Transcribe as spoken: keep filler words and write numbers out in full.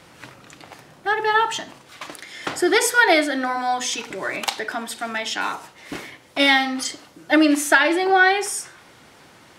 Not a bad option. So this one is a normal chic dory that comes from my shop. And I mean, sizing wise,